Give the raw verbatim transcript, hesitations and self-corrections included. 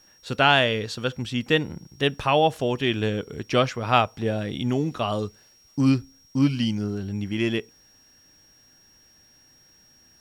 Så der er, så hvad skal man sige, den, den powerfordel Joshua har, bliver i nogen grad ud, udlignet eller nivelleret.